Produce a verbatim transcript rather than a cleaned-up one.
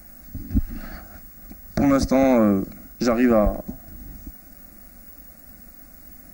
Pour l'instant, euh, j'arrive à